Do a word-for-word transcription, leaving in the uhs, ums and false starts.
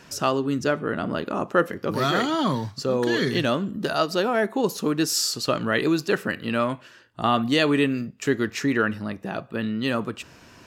Halloween's ever. And I'm like, oh, perfect. Okay, wow. great. So, okay. you know, I was like, all right, cool. So we did something right. It was different, you know. Um, yeah, we didn't trick or treat or anything like that. But, you know, but